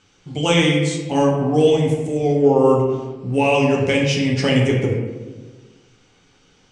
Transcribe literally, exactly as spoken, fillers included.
blades aren't rolling forward while you're benching and trying to get the